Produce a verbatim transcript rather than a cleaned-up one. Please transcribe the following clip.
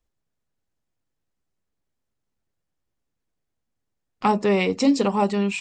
啊，对，兼职的话就是